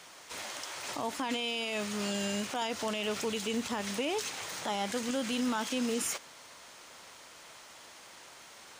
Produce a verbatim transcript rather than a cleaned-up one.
ওখানে প্রায় পনেরো কুড়ি দিন থাকবে, তাই এতগুলো দিন মাকে মিস